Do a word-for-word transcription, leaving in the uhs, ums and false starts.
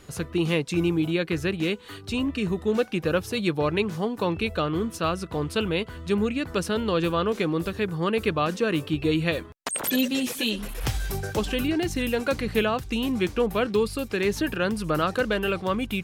सकती हैं। चीनी मीडिया के जरिए चीन की हुकूमत की तरफ से ये वार्निंग हांगकांग के कानून साज कौंसिल में जमहूरियत पसंद नौजवानों के मुंतखब होने के बाद जारी की गई है। बी बी सी ऑस्ट्रेलिया ने श्रीलंका के खिलाफ तीन विकेटों पर दो सौ तिरसठ रन बनाकर बैनुल-अक़वामी टी